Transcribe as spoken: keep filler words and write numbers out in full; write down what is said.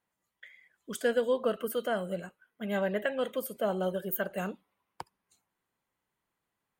Uste dugu gorpuztuta daudela, baina benetan gorpuztuta al daude gizartean?